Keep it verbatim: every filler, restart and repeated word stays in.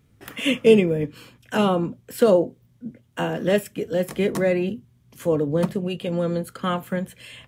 Anyway, um, so uh, let's get let's get ready for the Winter Weekend Women's Conference.